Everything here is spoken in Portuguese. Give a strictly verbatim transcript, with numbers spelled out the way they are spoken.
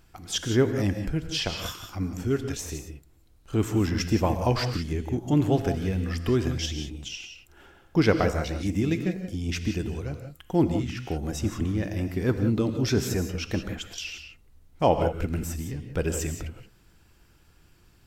Escreveu em Pertschach am Wörthersee, refúgio estival austríaco onde voltaria nos dois anos seguintes, cuja paisagem idílica e inspiradora condiz com uma sinfonia em que abundam os acentos campestres. A obra permaneceria para sempre